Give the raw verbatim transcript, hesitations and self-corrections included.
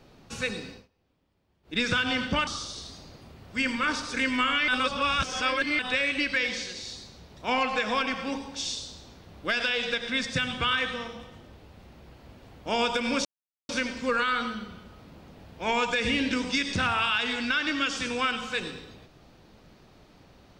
It is an important. We must remind ourselves on a daily basis. All the holy books, whether it's the Christian Bible, or the Muslim Quran, or the Hindu Gita, are unanimous in one thing.